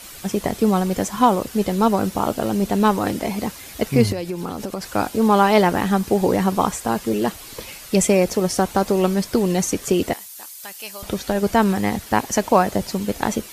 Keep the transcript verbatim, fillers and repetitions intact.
sitä, että Jumala, mitä sä haluat, miten mä voin palvella, mitä mä voin tehdä. Että kysyä mm. Jumalalta, koska Jumala on elävä ja hän puhuu ja hän vastaa kyllä. Ja se, että sulle saattaa tulla myös tunne sit siitä, että, tai kehotus tai joku tämmöinen, että sä koet, että sun pitää sitten